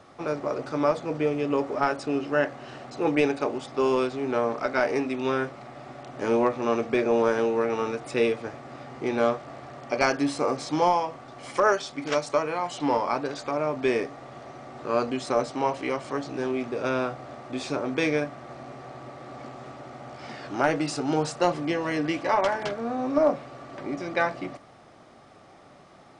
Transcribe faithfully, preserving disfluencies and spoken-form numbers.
That's about to come out. It's gonna be on your local iTunes rack. It's gonna be in a couple stores. You know, I got Indie One, and we're working on a bigger one. And we're working on the Taven. You know, I gotta do something small first because I started out small. I didn't start out big. So I'll do something small for y'all first, and then we uh do something bigger. Might be some more stuff getting ready to leak out. I don't know. You just gotta keep.